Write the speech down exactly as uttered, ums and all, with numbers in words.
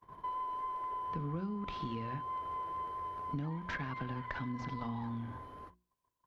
The road here, no traveler comes along.